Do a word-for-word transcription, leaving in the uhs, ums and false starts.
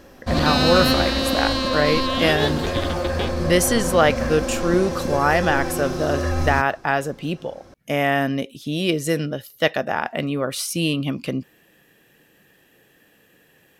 And how horrifying is that, right? And this is like the true climax of the that as a people. And he is in the thick of that, and you are seeing him continue.